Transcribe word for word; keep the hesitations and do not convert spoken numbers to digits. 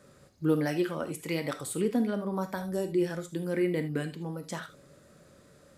Belum lagi kalau istri ada kesulitan dalam rumah tangga, dia harus dengerin dan bantu memecah